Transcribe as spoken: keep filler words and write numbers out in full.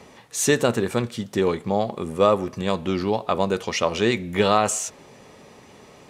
C'est un téléphone qui théoriquement va vous tenir deux jours avant d'être rechargé grâce